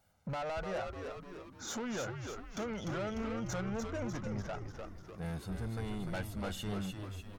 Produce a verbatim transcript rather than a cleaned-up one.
말라리아, 수열 등 이런 전염병들입니다. 네, 선생님이 말씀하신